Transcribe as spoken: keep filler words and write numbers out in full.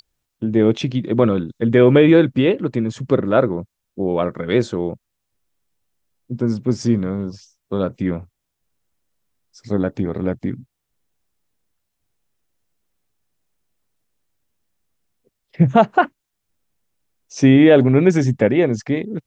El dedo chiquito, bueno, el, el dedo medio del pie lo tienen súper largo, o al revés, o entonces pues sí, ¿no? Es relativo, es relativo, relativo. Sí, algunos necesitarían, es que